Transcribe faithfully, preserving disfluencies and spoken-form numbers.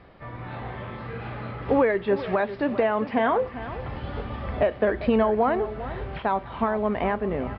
We're just west of downtown at thirteen oh one South Harlem Avenue.